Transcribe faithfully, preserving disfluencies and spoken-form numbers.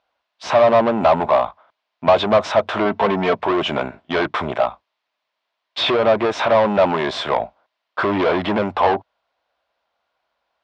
살아남은 나무가 마지막 사투를 벌이며 보여주는 열풍이다. 치열하게 살아온 나무일수록 그 열기는 더욱